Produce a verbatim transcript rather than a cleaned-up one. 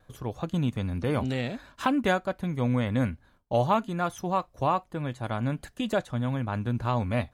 것으로 확인이 됐는데요. 네. 한 대학 같은 경우에는 어학이나 수학, 과학 등을 잘하는 특기자 전형을 만든 다음에